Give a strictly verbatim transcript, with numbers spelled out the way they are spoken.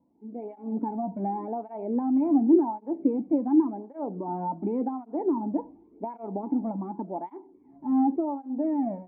வெந்தயம், கருவேப்பிலை, அலோவேரா எல்லாமே வந்து நான் வந்து சேர்த்தே தான் நான் வந்து அப்படியே தான் வந்து நான் வந்து வேற ஒரு பாட்டிலுக்குள்ளே மாற்ற போகிறேன். ஸோ வந்து